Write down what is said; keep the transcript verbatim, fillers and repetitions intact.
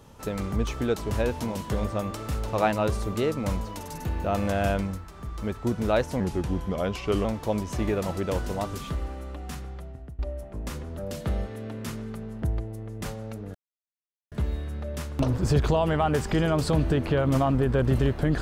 Dem Mitspieler zu helfen und für unseren Verein alles zu geben und dann ähm, mit guten Leistungen, mit der guten Einstellung kommen die Siege dann auch wieder automatisch. Es ist klar, wir wollen jetzt gewinnen am Sonntag, wir wollen wieder die drei Punkte